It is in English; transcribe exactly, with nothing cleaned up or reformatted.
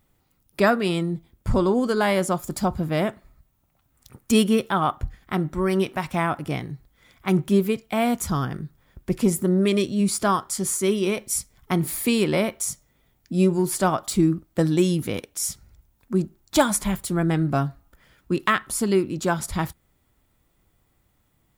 Go in, pull all the layers off the top of it, dig it up and bring it back out again and give it airtime, because the minute you start to see it and feel it, you will start to believe it. We just have to remember, we absolutely just have